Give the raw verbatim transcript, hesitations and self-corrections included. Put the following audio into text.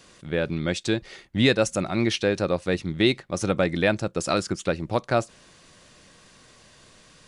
werden möchte. Wie er das dann angestellt hat, auf welchem Weg, was er dabei gelernt hat, das alles gibt es gleich im Podcast.